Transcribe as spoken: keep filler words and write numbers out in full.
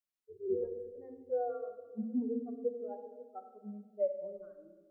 Spunem că, în primul rând, faptul că această platformă este online.